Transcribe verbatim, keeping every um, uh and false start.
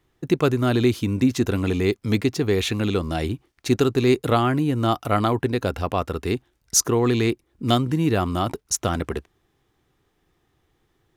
രണ്ടായിരത്തി പതിനാലിലെ ഹിന്ദി ചിത്രങ്ങളിലെ മികച്ച വേഷങ്ങളിലൊന്നായി ചിത്രത്തിലെ റാണി എന്ന റണൗട്ടിന്റെ കഥാപാത്രത്തെ സ്ക്രോളിലെ നന്ദിനി രാംനാഥ് സ്ഥാനപ്പെടുത്തി.